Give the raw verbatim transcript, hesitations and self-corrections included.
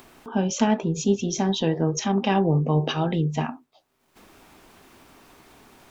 去沙田獅子山隧道參加緩步跑練習